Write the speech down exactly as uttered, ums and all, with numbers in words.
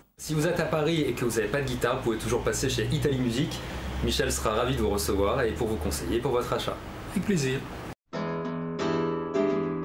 Si vous êtes à Paris et que vous n'avez pas de guitare, vous pouvez toujours passer chez Italie Musique. Michel sera ravi de vous recevoir et pour vous conseiller pour votre achat. Avec plaisir.